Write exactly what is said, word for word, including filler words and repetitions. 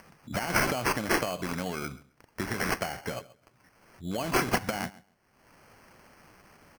that stuff's going to start being ordered because it's backed up. Once it's backed